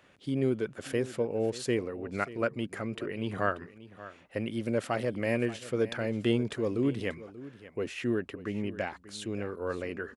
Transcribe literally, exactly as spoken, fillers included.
He knew that the faithful old sailor would not let me come to any harm, and even if I had managed for the time being to elude him, was sure to bring me back sooner or later.